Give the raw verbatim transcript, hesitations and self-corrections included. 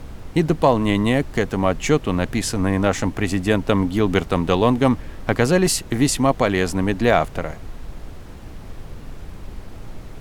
и дополнения к этому отчету, написанные нашим президентом Гилбертом де Лонгом, оказались весьма полезными для автора.